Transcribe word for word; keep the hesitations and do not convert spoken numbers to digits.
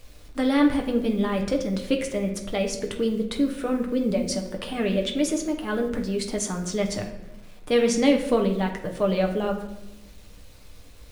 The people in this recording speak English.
The lamp having been lighted and fixed in its place between the two front windows of the carriage, Missus McAllen produced her son's letter. There is no folly like the folly of love.